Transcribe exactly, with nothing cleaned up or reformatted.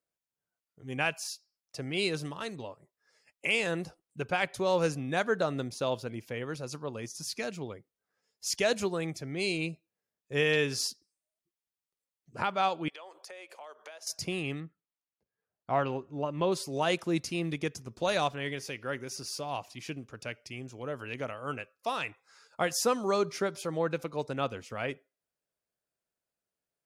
I mean, that's, to me, is mind-blowing. And the Pac twelve has never done themselves any favors as it relates to scheduling. Scheduling, to me, is, how about we don't take our best team, our l- most likely team to get to the playoff, and you're going to say, Greg, this is soft. You shouldn't protect teams, whatever. They got to earn it. Fine. All right, some road trips are more difficult than others, right?